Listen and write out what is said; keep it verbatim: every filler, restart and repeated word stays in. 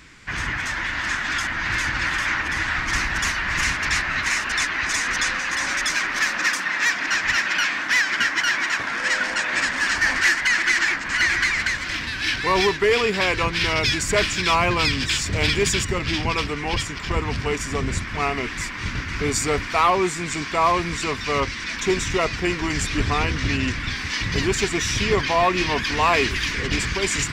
Well, we're Baileyhead on uh, Deception Islands, and this is going to be one of the most incredible places on this planet. There's uh, thousands and thousands of uh, chinstrap penguins behind me, and this is a sheer volume of life. Uh, this place is